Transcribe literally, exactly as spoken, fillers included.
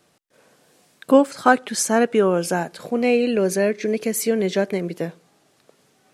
گفت خاک تو سر بیعرضه‌ات، خون این لوزر جون کسی رو نجات نمیده.